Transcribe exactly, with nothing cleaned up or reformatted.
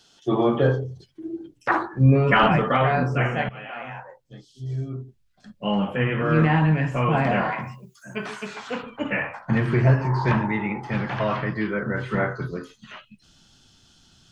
Who moved it? Moved Councilor Crowson, second by Abbott. Thank you. All in favor? Unanimous by Abbott. Okay. And if we had to extend the meeting at ten o'clock, I do that retroactively.